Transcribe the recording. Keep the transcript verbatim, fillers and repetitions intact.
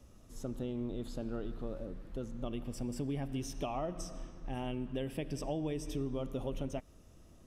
something if sender equal uh, does not equal someone. So we have these guards, and their effect is always to revert the whole transaction.